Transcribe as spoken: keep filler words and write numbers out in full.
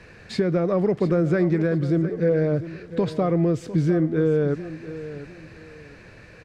Rusiyadan, Avropadan zəng edən bizim e, dostlarımız, bizim e,